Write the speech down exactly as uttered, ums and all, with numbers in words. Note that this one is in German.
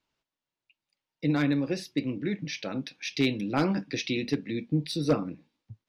In einem rispigen Blütenstand stehen lang gestielte Blüten zusammen.